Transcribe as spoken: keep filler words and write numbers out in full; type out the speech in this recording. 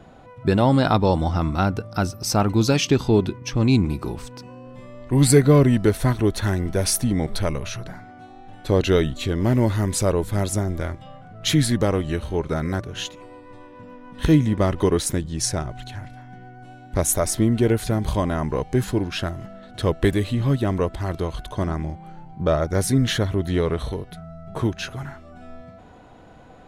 به نام ابا محمد از سرگذشت خود چنین می گفت: روزگاری به فقر و تنگ دستی مبتلا شدم، تا جایی که من و همسر و فرزندم چیزی برای خوردن نداشتیم. خیلی بر گرسنگی صبر کردم. پس تصمیم گرفتم خانه‌ام را بفروشم تا بدهی‌هایم را پرداخت کنم و بعد از این شهر و دیار خود کوچ کنم.